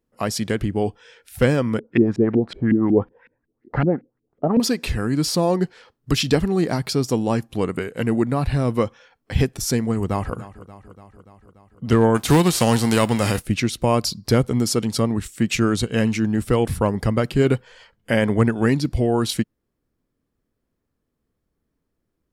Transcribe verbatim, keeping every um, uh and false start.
I See Dead People, Femme is able to kind of, I don't want to say carry the song, but she definitely acts as the lifeblood of it, and it would not have hit the same way without her. There are two other songs on the album that have feature spots. Death in the Setting Sun, which features Andrew Neufeld from Comeback Kid, and When It Rains It Pours